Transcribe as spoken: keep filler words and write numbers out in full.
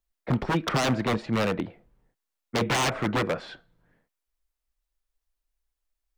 complete crimes against humanity. May God forgive us.